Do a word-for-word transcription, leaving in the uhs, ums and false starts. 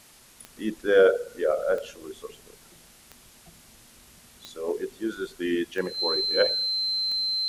it uh, yeah actual resource book. So it uses the Jamie four A P I.